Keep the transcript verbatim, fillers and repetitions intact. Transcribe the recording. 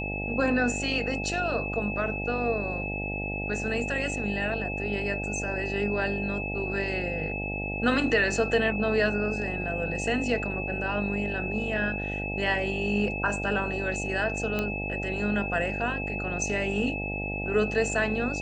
Bueno, sí, de hecho comparto pues una historia similar a la tuya, ya tú sabes, yo igual no tuve, no me interesó tener noviazgos en la adolescencia, como que andaba muy en la mía, de ahí hasta la universidad solo he tenido una pareja que conocí ahí, duró tres años.